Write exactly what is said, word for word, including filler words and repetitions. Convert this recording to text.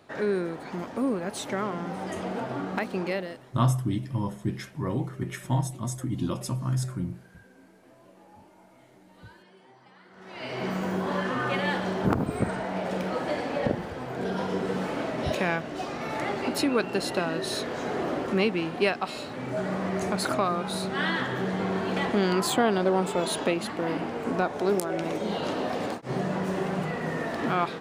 Ooh, come on. Ooh, that's strong. I can get it. Last week our fridge broke, which forced us to eat lots of ice cream. Okay. Let's see what this does. Maybe. Yeah. Oh, that's close. Hmm, let's try another one for a space bird. That blue one, maybe. Oh,